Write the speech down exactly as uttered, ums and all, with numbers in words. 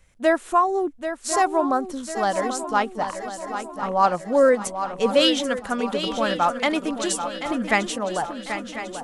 There followed several months of letters like that. A lot of words, evasion of coming to the point about anything, just conventional letters.